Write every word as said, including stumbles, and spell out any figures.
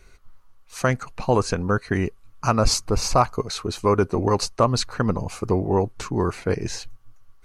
Francopolitan Mercury Anastasakos was voted the world's dumbest criminal for the World Tour phase.